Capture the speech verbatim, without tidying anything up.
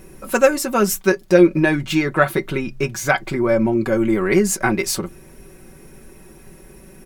For those of us that don't know geographically exactly where Mongolia is, and it's sort of